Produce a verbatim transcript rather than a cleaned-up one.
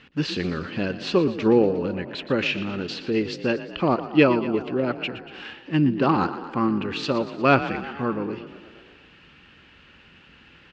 The singer had so droll an expression on his face that Tot yelled with rapture, and Dot found herself laughing heartily.